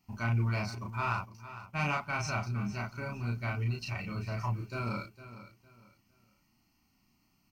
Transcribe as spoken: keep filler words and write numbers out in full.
ของการดูแลสุขภาพได้รับการสนับสนุนจากเครื่องมือการวินิจฉัยโดยใช้คอมพิวเตอร์